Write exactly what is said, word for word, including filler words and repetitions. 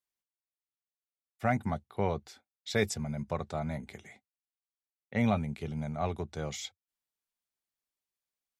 Frank McCourt, Seitsemännen portaan enkeli. Englanninkielinen alkuteos.